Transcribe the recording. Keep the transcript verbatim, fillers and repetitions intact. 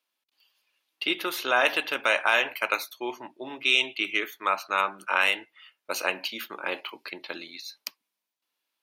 Titus leitete bei allen Katastrophen umgehend die Hilfsmaßnahmen ein, was einen tiefen Eindruck hinterließ.